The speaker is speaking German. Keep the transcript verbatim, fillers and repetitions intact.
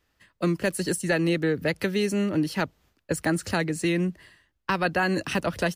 Und plötzlich ist dieser Nebel weg gewesen und ich habe es ganz klar gesehen. Aber dann hat auch gleich